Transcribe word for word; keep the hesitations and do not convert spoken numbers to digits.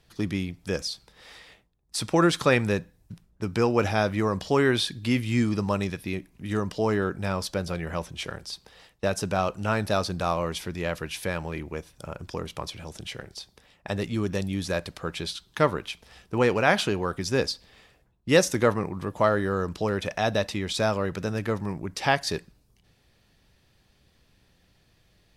be this. Supporters claim that the bill would have your employers give you the money that the your employer now spends on your health insurance. That's about nine thousand dollars for the average family with uh, employer-sponsored health insurance, and that you would then use that to purchase coverage. The way it would actually work is this. Yes, the government would require your employer to add that to your salary, but then the government would tax it